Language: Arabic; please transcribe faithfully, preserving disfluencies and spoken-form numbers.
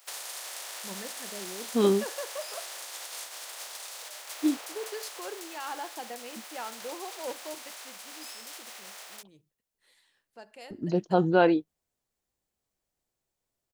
مامتها جاية له إمم. بتشكرني على خدماتي عندهم وبتدّيني فلوس وبتمشّيني. فكان بتهزري.